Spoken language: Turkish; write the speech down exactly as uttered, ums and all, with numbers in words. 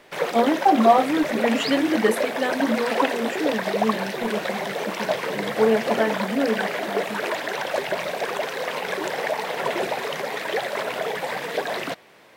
Ayrıca bazı görüşlerin de desteklendiği bir ortam oluşuyor. Oraya kadar gidiyor öyle.